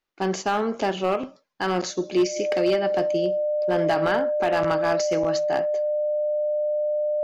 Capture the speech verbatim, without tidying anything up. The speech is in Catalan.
Pensava amb terror en el suplici que havia de patir l'endemà per a amagar el seu estat.